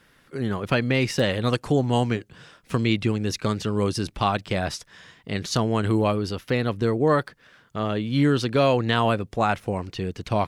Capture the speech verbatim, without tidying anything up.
you know, if I may say, another cool moment for me doing this Guns N' Roses podcast, and someone who I was a fan of their work uh, years ago, now I have a platform to to talk